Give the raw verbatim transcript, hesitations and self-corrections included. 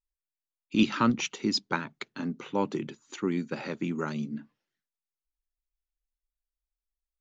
He hunched his back and plodded through the heavy rain.